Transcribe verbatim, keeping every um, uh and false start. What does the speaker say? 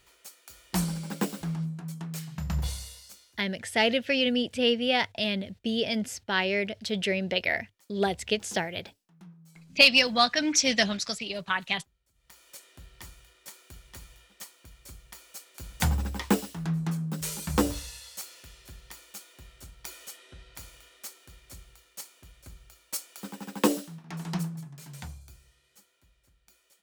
I'm excited for you to meet Tavia and be inspired to dream bigger. Let's get started. Tavia, welcome to the Homeschool C E O podcast.